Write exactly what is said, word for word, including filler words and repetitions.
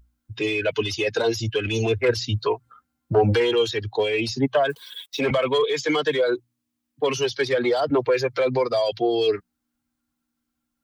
de la Policía de Tránsito, el mismo Ejército, bomberos, el C O E distrital. Sin embargo, este material, por su especialidad, no puede ser transbordado por